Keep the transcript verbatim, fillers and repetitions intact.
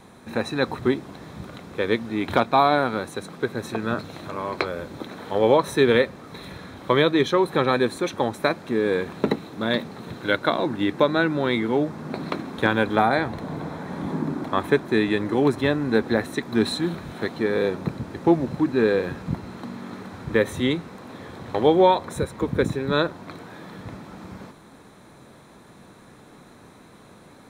facile à couper. Qu'avec des cutters, ça se coupait facilement. Alors, euh, on va voir si c'est vrai. Première des choses, quand j'enlève ça, je constate que ben, le câble il est pas mal moins gros qu'il y en a de l'air. En fait, il y a une grosse gaine de plastique dessus. Fait que il n'y a pas beaucoup de d'acier. On va voir, ça se coupe facilement.